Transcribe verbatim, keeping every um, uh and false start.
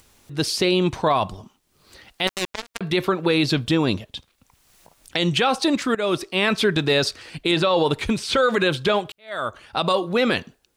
the same problem. And they have different ways of doing it. And Justin Trudeau's answer to this is, oh, well, the Conservatives don't care about women.